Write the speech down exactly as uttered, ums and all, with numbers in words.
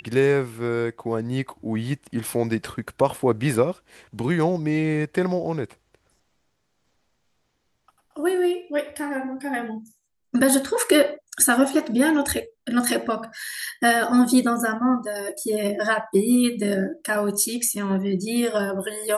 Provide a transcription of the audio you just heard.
Glaive, euh, Koenig ou Hit, ils font des trucs parfois bizarres, bruyants, mais tellement honnêtes. Oui, oui, oui, carrément, carrément. Ben, je trouve que ça reflète bien notre, é- notre époque. Euh, on vit dans un monde euh, qui est rapide, euh, chaotique, si on veut dire, euh, brillant